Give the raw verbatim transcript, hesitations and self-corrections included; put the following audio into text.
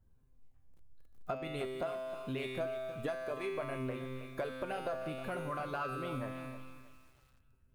अभिनेता, लेखक ਜਾਂ ਕਵੀ ਬਣਨ ਲਈ ਕਲਪਨਾ ਦਾ ਤੀਖਣ ਹੋਣਾ ਲਾਜ਼ਮੀ ਹੈ।